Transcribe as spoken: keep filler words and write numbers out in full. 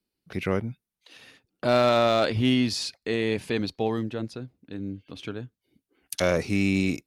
Peter Iden? Uh, he's a famous ballroom dancer in Australia. Uh, he